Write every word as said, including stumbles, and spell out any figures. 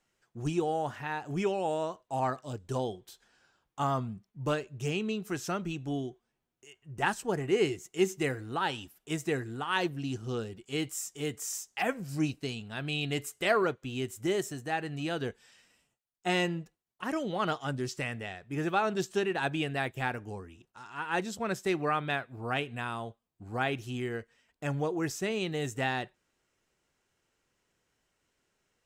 We all have, we all are adults. Um, but gaming for some people, that's what it is. It's their life. It's their livelihood. It's, it's everything. I mean, it's therapy. It's this, it's that, and the other. And I don't want to understand that, because if I understood it, I'd be in that category. I, I just want to stay where I'm at right now, right here. And what we're saying is that